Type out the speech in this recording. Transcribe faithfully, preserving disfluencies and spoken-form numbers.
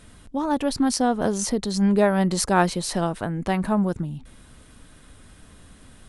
While I dress myself as a citizen, go and disguise yourself and then come with me.